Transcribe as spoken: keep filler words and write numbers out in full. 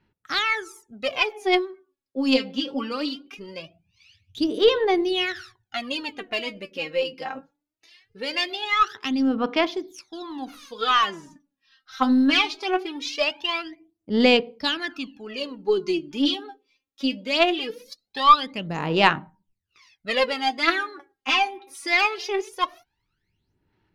אז בעצם הוא יגיע, הוא לא יקנה. כי אם נניח אני מטפלת בכאבי גב, ונניח אני מבקשת סכום מופרז, חמשת אלפים שקל לכמה טיפולים בודדים, כדי לפתור את הבעיה. ולבן אדם אין צל של ספק